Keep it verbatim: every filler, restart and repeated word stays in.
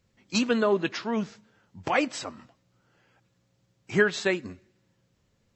even though the truth bites them. Here's Satan.